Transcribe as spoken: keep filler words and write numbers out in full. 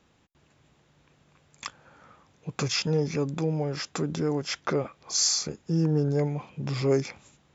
уточни я думаю что девочка с именем джой